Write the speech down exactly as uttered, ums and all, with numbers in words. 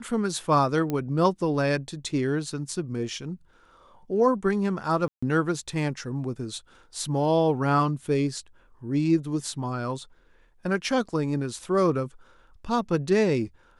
from his father would melt the lad to tears and submission, or bring him out of a nervous tantrum with his small, round face wreathed with smiles, and a chuckling in his throat of "Papa Day,